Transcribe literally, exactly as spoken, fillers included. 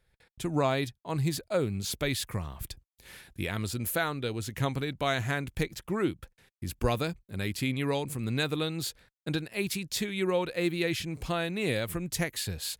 to ride on his own spacecraft. The Amazon founder was accompanied by a hand-picked group, his brother, an eighteen-year-old from the Netherlands, and an eighty-two-year-old aviation pioneer from Texas,